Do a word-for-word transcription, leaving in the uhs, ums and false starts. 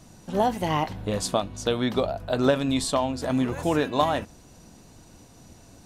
I love that. Yeah, it's fun. So we've got eleven new songs and we recorded it live.